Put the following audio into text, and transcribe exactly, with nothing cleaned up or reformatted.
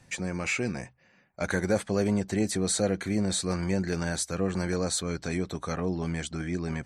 машины, а когда в половине третьего Сара Квинеслан медленно и осторожно вела свою Тойоту Короллу между виллами